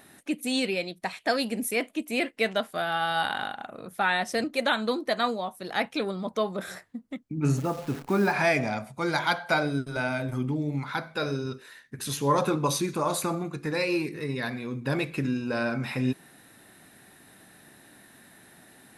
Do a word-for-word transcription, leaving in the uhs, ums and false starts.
كتير يعني، بتحتوي جنسيات كتير كده، ف... فعشان كده عندهم تنوع في الأكل والمطابخ. بالظبط، في كل حاجة، في كل، حتى ال- الهدوم، حتى الاكسسوارات البسيطة أصلا ممكن تلاقي يعني قدامك المحلات